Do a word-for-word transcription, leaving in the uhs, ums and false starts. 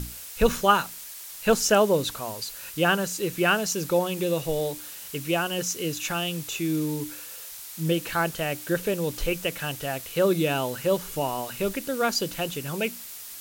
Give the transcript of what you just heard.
he'll flop. He'll sell those calls. Giannis, if Giannis is going to the hole, if Giannis is trying to make contact, Griffin will take the contact. He'll yell. He'll fall. He'll get the ref's attention. He'll make